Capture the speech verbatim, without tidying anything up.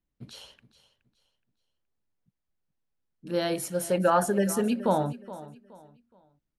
Vê aí se você gosta, daí você me conta.